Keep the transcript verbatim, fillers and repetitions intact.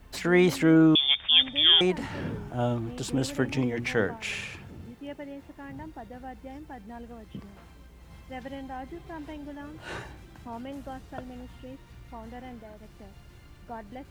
Three through eight, um, dismissed for junior church. Reverend Raju Sampengulam, Home and Gospel Ministries, founder and director. God bless